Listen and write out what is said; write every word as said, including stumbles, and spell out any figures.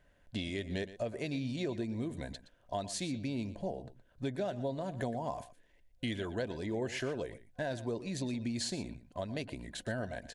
Do you admit of any yielding movement on C being pulled, the gun will not go off, either readily or surely, as will easily be seen on making experiment.